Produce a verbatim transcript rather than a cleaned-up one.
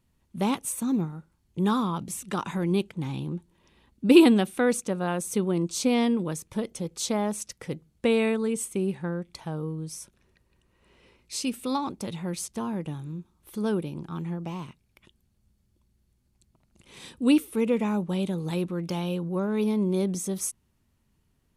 That summer, Nobbs got her nickname, being the first of us who, when chin was put to chest, could barely see her toes. She flaunted her stardom floating on her back. We frittered our way to Labor Day, worrying nibs of